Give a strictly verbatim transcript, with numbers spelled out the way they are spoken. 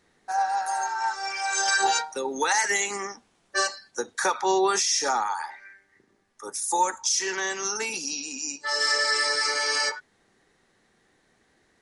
The wedding, the couple was shy, but fortunately